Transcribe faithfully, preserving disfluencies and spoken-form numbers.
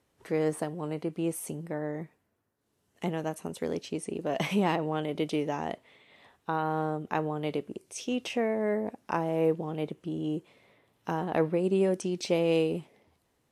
because I wanted to be a singer. I know that sounds really cheesy, but yeah, I wanted to do that. Um, I wanted to be a teacher. I wanted to be uh, a radio D J.